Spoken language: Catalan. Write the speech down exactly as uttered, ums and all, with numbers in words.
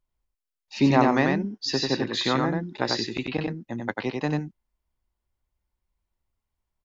Finalment, se seleccionen, classifiquen, empaqueten.